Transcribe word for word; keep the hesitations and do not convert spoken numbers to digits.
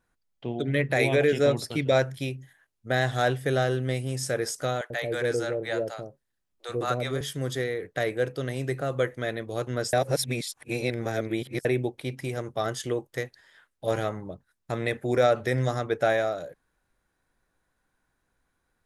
तो तुमने वो आप टाइगर चेकआउट रिजर्व्स कर की सकते बात की। मैं हाल फिलहाल में ही सरिस्का हैं। टाइगर टाइगर रिजर्व रिजर्व गया गया था। था। दुर्भाग्य। दुर्भाग्यवश मुझे टाइगर तो नहीं दिखा, बट मैंने बहुत मस्त बीच इन बीच की सारी बुक की थी। हम पांच लोग थे और हम हमने पूरा दिन वहां बिताया।